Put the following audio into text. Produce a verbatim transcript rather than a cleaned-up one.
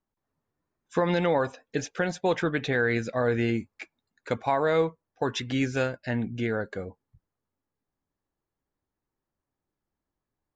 From the north, its principal tributaries are the Caparo, Portuguesa and Guarico.